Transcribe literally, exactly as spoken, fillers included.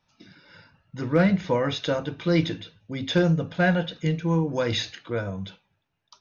The rainforests are depleted. We turn the planet into a waste ground.